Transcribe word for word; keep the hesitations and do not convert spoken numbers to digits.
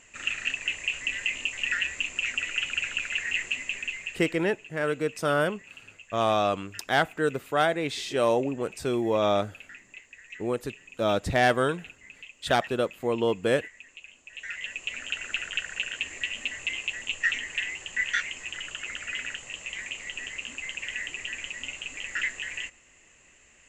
Kicking it, had a good time. Um, after the Friday show, we went to uh, we went to uh, Tavern, chopped it up for a little bit.